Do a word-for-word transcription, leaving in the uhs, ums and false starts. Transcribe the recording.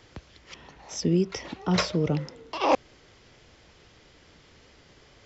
свит асура